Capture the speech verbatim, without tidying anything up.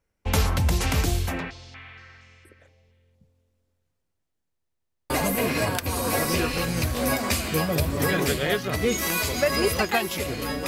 Стаканчики.